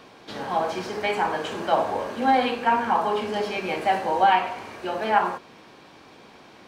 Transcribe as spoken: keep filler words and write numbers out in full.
哦，其实非常的触动我，因为刚好过去这些年在国外有非常